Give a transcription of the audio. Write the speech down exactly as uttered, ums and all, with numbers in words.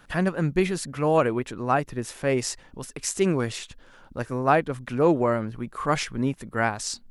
kind of ambitious glory which lighted his face was extinguished, like the light of glowworms we crush beneath the grass.